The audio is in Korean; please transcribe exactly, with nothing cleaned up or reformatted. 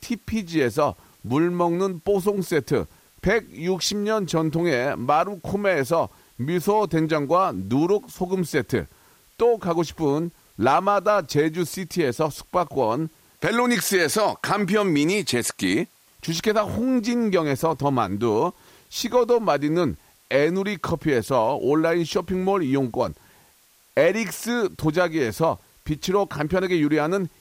티피지에서 물 먹는 뽀송 세트, 백육십 년 전통의 마루코메에서 미소 된장과 누룩 소금 세트, 또 가고 싶은 라마다 제주시티에서 숙박권, 벨로닉스에서 간편 미니 제스키, 주식회사 홍진경에서 더 만두, 식어도 맛있는 에누리 커피에서 온라인 쇼핑몰 이용권, 에릭스 도자기에서 빛으로 간편하게 요리하는